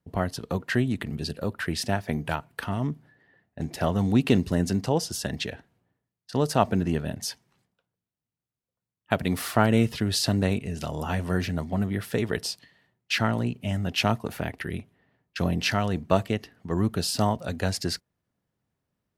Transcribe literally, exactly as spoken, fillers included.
parts of Oaktree, you can visit oak tree staffing dot com and tell them Weekend Plans in Tulsa sent you. So let's hop into the events. Happening Friday through Sunday is the live version of one of your favorites, Charlie and the Chocolate Factory. Join Charlie Bucket, Veruca Salt, Augustus